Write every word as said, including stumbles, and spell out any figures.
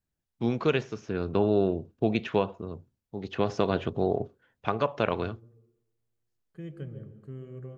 뭉클했었어요. 너무 보기 좋았어. 보기 좋았어가지고 반갑더라고요. 그니까요. 그런